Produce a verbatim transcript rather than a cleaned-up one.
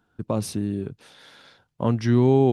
C'est passé en duo